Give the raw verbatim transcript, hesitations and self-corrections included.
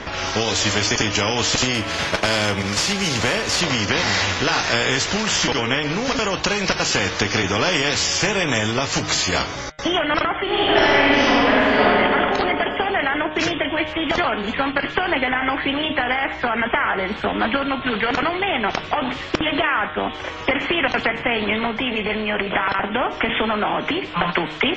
o si festeggia o si, ehm, si vive, si vive la eh, espulsione numero trentasette, credo. Lei è Serenella Fucsia. Io non ho finito alcune persone l'hanno finita questi giorni, sono persone che l'hanno finita adesso a Natale, insomma, giorno più, giorno meno. Ho spiegato per filo e per segno i motivi del mio ritardo, che sono noti a tutti.